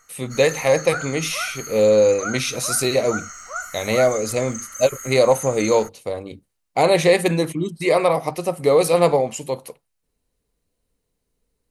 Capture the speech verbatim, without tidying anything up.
في بداية حياتك مش آه، مش أساسية قوي. يعني هي زي ما بتتقال هي رفاهيات. فيعني أنا شايف إن الفلوس دي أنا لو حطيتها في جواز أنا هبقى مبسوط أكتر.